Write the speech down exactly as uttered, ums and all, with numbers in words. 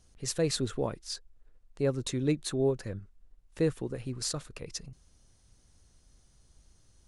His face was white. The other two leaped toward him, fearful that he was suffocating.